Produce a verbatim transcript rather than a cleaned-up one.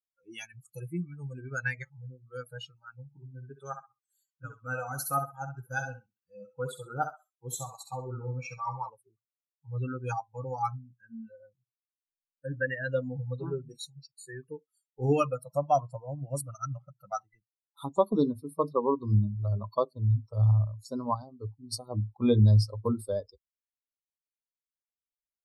يعني مختلفين، منهم اللي بيبقى ناجح ومنهم اللي بيبقى فاشل، مع انهم كلهم من بيت واحد. لو بقى لو عايز تعرف حد فعلا كويس ولا لا، بص على اصحابه اللي هو ماشي معاهم على طول، هم دول اللي بيعبروا عن البني ادم، وهم دول اللي بيرسموا شخصيته، وهو اللي بيتطبع بطبعهم وغصبا عنه حتى بعد كده. اعتقد ان في فتره برضو من العلاقات ان انت في سن معين بتكون مصاحب كل الناس او كل الفئات.